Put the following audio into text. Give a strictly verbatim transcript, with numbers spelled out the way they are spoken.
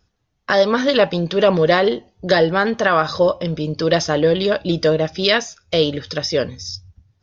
Además de la pintura mural, Galván trabajó en pinturas al óleo, litografías e ilustraciones.